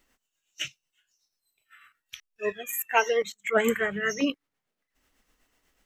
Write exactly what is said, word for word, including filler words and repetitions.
तो बस कागज ड्राइंग कर रहा है अभी।